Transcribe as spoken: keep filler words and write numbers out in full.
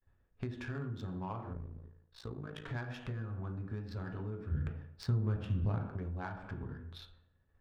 His terms are moderate. So much cash down when the goods are delivered, so much in blackmail afterwards.